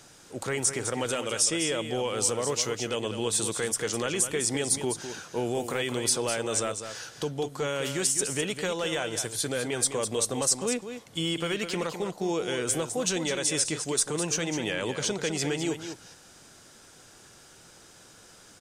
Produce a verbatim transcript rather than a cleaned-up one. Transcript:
украінскіх грамадзян Расіі, або заварочваў, як недавно адбылося з украінскай журналісткай з Менску ва ўкраіну высылае назад. То бок ёсць вялікая лаяльнасць афіцыйнага Менску адносна Масквы, і па вялікім рахунку знаходжанне расійскіх войскаў, ну нічого не мяняе. Лукашенко не змяніў